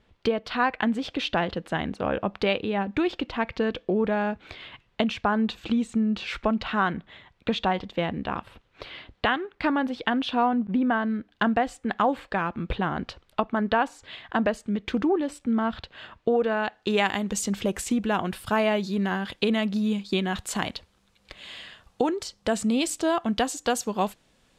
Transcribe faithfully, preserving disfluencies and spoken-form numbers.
der Tag an sich gestaltet sein soll, ob der eher durchgetaktet oder entspannt, fließend, spontan gestaltet werden darf. Dann kann man sich anschauen, wie man am besten Aufgaben plant. Ob man das am besten mit To-Do-Listen macht oder eher ein bisschen flexibler und freier, je nach Energie, je nach Zeit. Und das nächste, und das ist das, worauf